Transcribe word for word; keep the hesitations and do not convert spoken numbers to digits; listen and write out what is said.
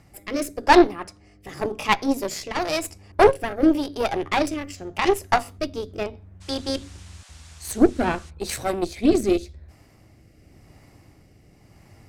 was alles begonnen hat, warum K I so schlau ist und warum wir ihr im Alltag schon ganz oft begegnen. Beep, beep. Super, ich freue mich riesig.